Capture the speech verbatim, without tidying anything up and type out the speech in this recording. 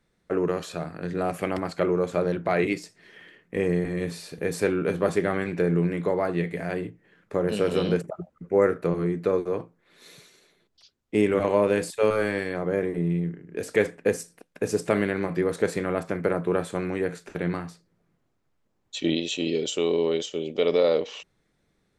Calurosa, es la zona más calurosa del país. Eh, es, es, el- es básicamente el único valle que hay, por eso es donde Ujú. está el puerto y todo. Y luego de eso, eh, a ver, y es que es, es- ese es también el motivo, es que si no las temperaturas son muy extremas. Sí, sí, eso, eso es verdad.